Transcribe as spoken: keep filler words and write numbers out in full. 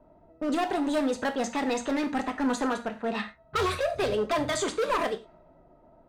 Yo aprendí en mis propias carnes que no importa cómo somos por fuera. A la gente le encanta su estilo radical.